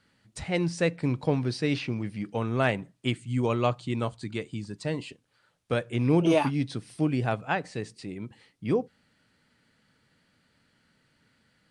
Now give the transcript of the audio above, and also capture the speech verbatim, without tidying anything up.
ten second conversation with you online if you are lucky enough to get his attention. But in order yeah. for you to fully have access to him, you're